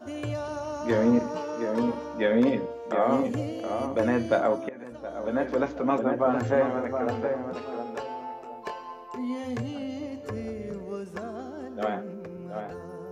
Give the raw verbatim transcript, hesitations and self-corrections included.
جميل جميل جميل اه اه بنات بقى وكده بنات ولفت نظر بقى. انا فاهم انا الكلام ده. تمام تمام